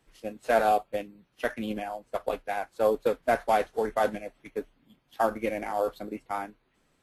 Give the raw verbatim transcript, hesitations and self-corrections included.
and set up and check an email and stuff like that. So, so that's why it's forty-five minutes, because it's hard to get an hour of somebody's time.